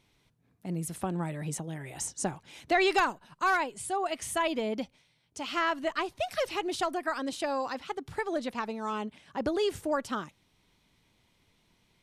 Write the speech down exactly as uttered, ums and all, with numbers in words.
And he's a fun writer. He's hilarious. So there you go. All right. So excited to have the, I think I've had Michelle Decker on the show. I've had the privilege of having her on, I believe, four times.